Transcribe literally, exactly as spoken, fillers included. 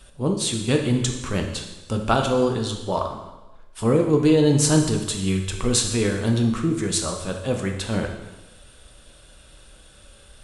Once you get into print, the battle is won, for it will be an incentive to you to persevere and improve yourself at every turn.